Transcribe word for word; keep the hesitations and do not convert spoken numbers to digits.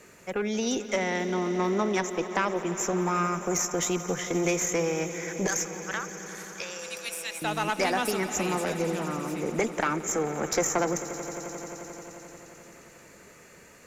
Ero lì, ehm, non non non mi aspettavo che insomma questo cibo scendesse da sopra, Quindi questa è stata ehm, la e alla prima fine insomma sorpresa, poi diciamo del così. de del pranzo c'è stata quest